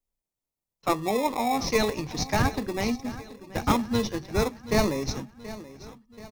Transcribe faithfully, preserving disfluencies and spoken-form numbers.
Fan moarn ôf sille yn ferskate gemeenten de amtners it wurk tellizze.